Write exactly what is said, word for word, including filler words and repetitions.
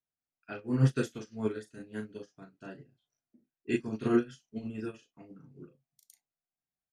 Algunos de estos muebles tenían dos pantallas y controles unidos a un ángulo.